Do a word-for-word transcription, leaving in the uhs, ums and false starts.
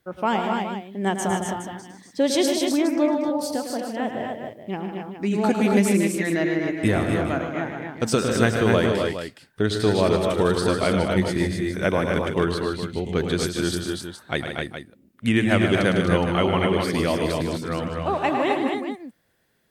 We're fine, fine. and that's awesome. So it's just, it's just weird little, little stuff like that, that you know. But you could be missing if you're in that area. Yeah, yeah. yeah. yeah. That's a, and I feel like, like there's still a lot of tourist stuff. I'm a Pixie. I don't like the tourist people, but just, just, just I, I, you didn't have a good time in Rome. I want to go see all those things in Rome. Oh, I went.